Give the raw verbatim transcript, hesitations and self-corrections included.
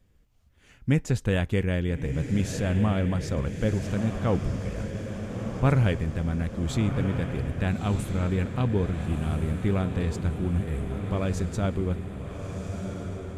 Metsästäjäkeräilijät eivät missään maailmassa ole perustaneet kaupunkeja. Parhaiten tämä näkyy siitä, mitä tiedetään Australian aboriginaalien tilanteesta, kun eurooppalaiset saapuivat